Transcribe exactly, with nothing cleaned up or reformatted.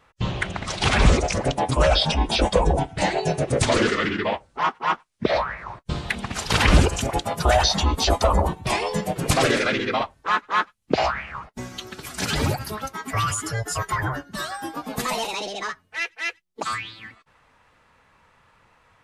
Blast shuttle. Blast shuttle. Blast shuttle.